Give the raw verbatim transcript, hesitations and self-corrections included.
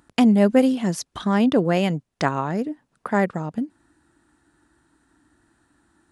"And nobody has pined away and died?" cried Robin.